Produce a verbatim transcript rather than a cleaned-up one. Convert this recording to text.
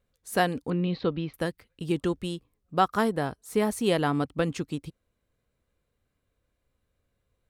سنہ انیس سو بیس تک یہ ٹوپی باقاعدہ سیاسی علامت بن چکی تھی۔